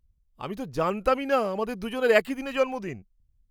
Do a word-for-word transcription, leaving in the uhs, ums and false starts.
আমি তো জানতামই না আমাদের দুজনের একই দিনে জন্মদিন!